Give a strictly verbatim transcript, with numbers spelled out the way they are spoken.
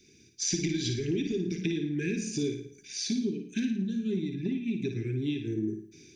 Seg leǧber-iw i tenṭeq yemma-s, tsuɣ arma yelli i yeḍran yid-m.